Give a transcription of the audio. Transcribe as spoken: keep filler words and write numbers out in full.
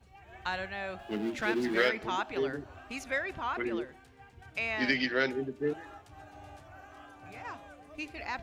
I don't know. He, Trump's very popular. He's very popular. You, and you think he'd run independent? Yeah, he could absolutely.